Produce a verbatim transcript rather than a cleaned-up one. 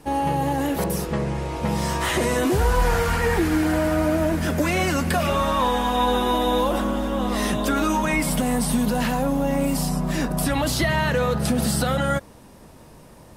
And on we'll go, through the wastelands, through the highways, till my shadow turns to sun.